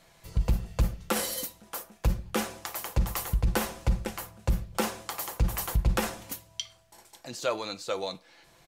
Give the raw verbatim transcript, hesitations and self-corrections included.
and so on and so on.